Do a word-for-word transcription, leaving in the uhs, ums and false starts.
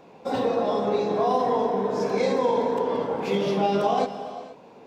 آمریکا و روسیه و کشورهای